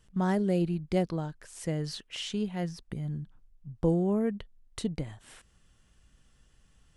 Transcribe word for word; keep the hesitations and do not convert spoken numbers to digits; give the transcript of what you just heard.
My Lady Dedlock says she has been bored to death.